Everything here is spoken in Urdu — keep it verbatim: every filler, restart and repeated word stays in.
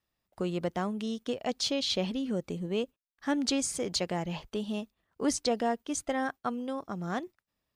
کو یہ بتاؤں گی کہ اچھے شہری ہوتے ہوئے ہم جس جگہ رہتے ہیں اس جگہ کس طرح امن و امان